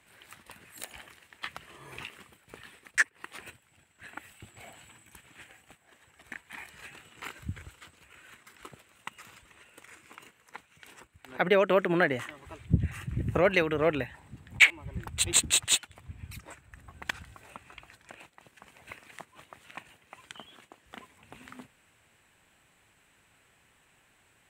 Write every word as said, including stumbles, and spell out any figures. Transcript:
அப்படியே ஓட்டு ஓட்டு முன்னாடியே ரோட்லேயே விடு ரோட்ல